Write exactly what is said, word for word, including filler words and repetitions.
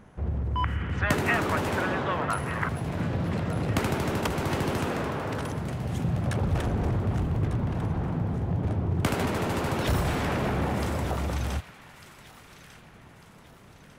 Цель F нейтрализована.